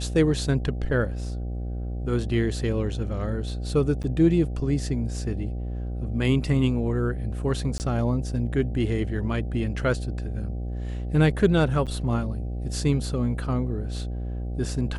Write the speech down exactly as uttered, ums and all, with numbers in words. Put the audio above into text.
They were sent to Paris, those dear sailors of ours, so that the duty of policing the city, of maintaining order, enforcing silence and good behavior might be entrusted to them. And I could not help smiling. It seemed so incongruous, this entire